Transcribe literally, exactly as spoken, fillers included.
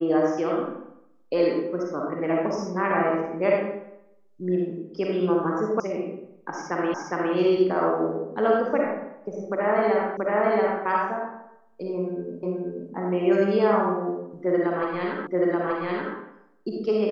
obligación el pues aprender a cocinar, a defender, mi, que mi mamá se fuese a médica o a lo que fuera, que se fuera de la, fuera de la casa en, en, al mediodía o desde la mañana, desde la mañana y que